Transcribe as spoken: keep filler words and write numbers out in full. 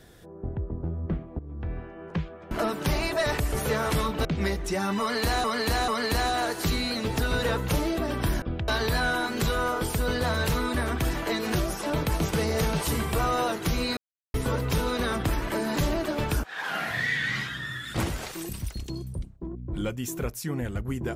Oh baby, stiamo, mettiamo la, la, la cintura, baby, ballando sulla luna, e non so, spero ci porti fortuna. La distrazione alla guida